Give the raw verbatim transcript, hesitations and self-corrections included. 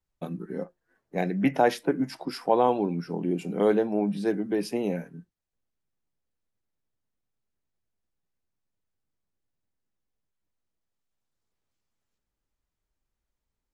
kazandırıyor. Yani bir taşta üç kuş falan vurmuş oluyorsun. Öyle mucize bir besin yani.